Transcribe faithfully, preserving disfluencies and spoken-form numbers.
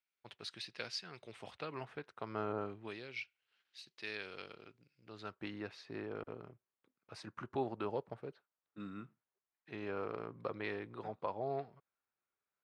parce que c'était assez inconfortable en fait comme, heu, voyage. C'était, heu, dans un pays assez, heu, bah, c'est le plus pauvre d'Europe en fait Mmh mh. et heu, bah, mes grands-parents